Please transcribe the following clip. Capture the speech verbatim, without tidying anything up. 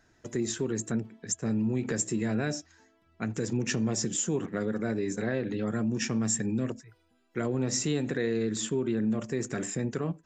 norte y sur están, están muy castigadas. Antes mucho más el sur, la verdad, de Israel, y ahora mucho más el norte. Pero aún así, entre el sur y el norte está el centro,